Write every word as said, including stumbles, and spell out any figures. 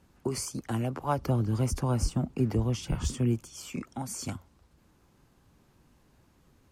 aussi un laboratoire de restauration et de recherche sur les tissus anciens.